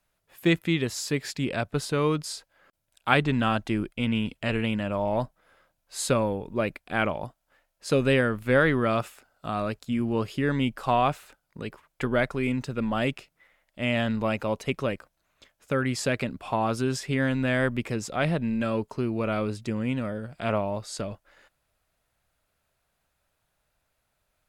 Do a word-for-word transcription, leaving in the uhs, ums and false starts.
fifty to sixty episodes, I did not do any editing at all. So, like, at all. So they are very rough. Uh, like, you will hear me cough, like, directly into the mic. And, like, I'll take, like, thirty-second pauses here and there because I had no clue what I was doing or at all. So